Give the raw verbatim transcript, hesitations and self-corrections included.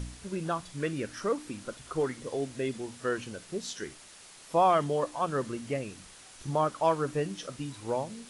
Probably not many a trophy, but according to Old Mabel's version of history, far more honorably gained, to mark our revenge of these wrongs?